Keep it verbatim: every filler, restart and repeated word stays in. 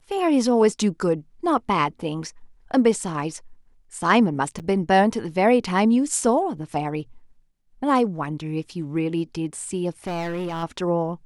Fairies always do good, not bad things. And besides, Simon must have been burnt at the very time you saw the fairy. And I wonder if you really did see a fairy after all.